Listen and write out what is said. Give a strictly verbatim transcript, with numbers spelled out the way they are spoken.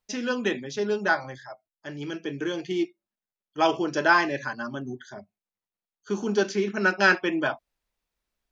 ไม่ใช่เรื่องเด่นไม่ใช่เรื่องดังเลยครับอันนี้มันเป็นเรื่องที่เราควรจะได้ในฐานะมนุษย์ครับคือคุณจะ treat พนักงานเป็นแบบ